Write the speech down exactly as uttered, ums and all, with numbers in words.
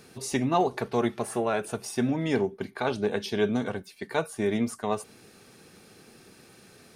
Сигнал, который посылается всему миру при каждой очередной ратификации Римского статута.